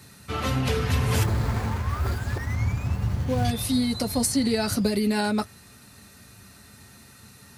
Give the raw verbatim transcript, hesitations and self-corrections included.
وفي تفاصيل أخبارنا